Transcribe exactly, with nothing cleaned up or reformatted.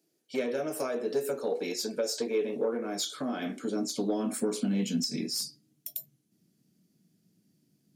He identified the difficulties investigating organized crime presents to law enforcement agencies.